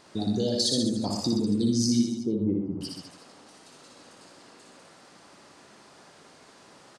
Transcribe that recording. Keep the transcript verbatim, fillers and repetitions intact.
la direction du parti de Lazy Helvétique.